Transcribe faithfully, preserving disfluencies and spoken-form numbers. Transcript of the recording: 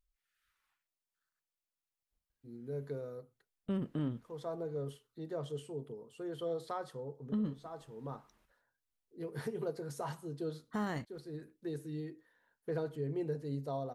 以那个嗯嗯扣杀那个一定要是速度，所以说杀球我们用嗯，杀球嘛，用用了这个杀字就是はい。就是类似于非常绝命的这一招了。